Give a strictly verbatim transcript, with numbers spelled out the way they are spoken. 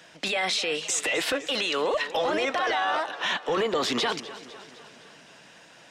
Bien chez Steph et Léo, on n'est pas là. On est dans une jardinière.